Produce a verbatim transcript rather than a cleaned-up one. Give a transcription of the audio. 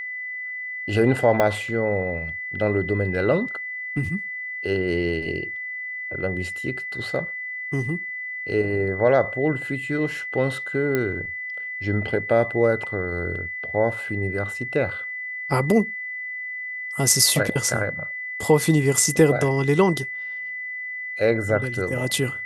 J'ai une formation dans le domaine des langues Mhm, et linguistique, tout ça. mhm, Et voilà, pour le futur, je pense que je me prépare pour être euh, prof universitaire. Ah bon? Ah, c'est Ouais, super ça. carrément. Prof universitaire Ouais, dans les langues ou la exactement. littérature.